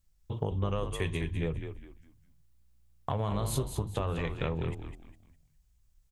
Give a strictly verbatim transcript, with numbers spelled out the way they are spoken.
onları atıyor diye biliyorum. Ama nasıl kurtaracaklar bu işi?